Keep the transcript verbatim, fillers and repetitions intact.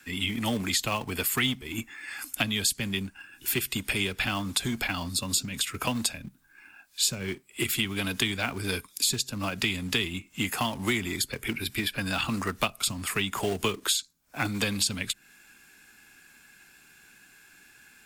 You normally start with a freebie and you're spending fifty p, a pound, two pounds on some extra content. So if you were going to do that with a system like D and D, you can't really expect people to be spending a hundred bucks on three core books and then some extra.